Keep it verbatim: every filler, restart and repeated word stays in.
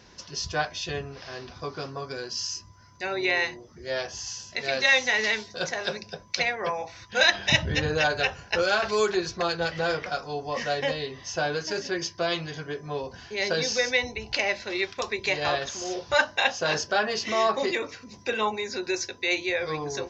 Distraction and Hugger Muggers. Oh yeah. Ooh, yes. If yes. you don't know them, tell them to clear off. We know that. But our audience might not know about all what they mean. So let's just explain a little bit more. Yeah, so, you women, be careful. You'll probably get yes. helped more. So Spanish market. All your belongings will disappear. Earrings and